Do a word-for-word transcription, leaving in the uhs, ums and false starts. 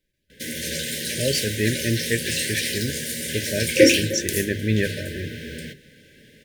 Außerdem enthält es bestimmt zurzeit fünfzehn Mineralien.